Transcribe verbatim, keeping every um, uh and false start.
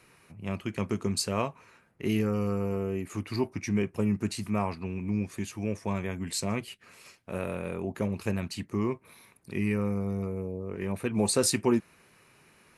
Il y a un truc un peu comme ça. Et euh, il faut toujours que tu mets- prennes une petite marge. Donc nous, on fait souvent fois un virgule cinq, euh, au cas où on traîne un petit peu. Et, euh, et en fait, bon, ça c'est pour les